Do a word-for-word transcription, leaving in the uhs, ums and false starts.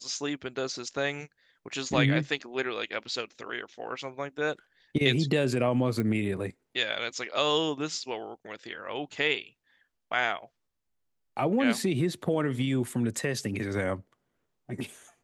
asleep and does his thing, which is like, mm-hmm. I think literally like episode three or four or something like that. Yeah, it's, he does it almost immediately. Yeah, and it's like, oh, this is what we're working with here. Okay. Wow. I want you to know? see his point of view from the testing exam. Like,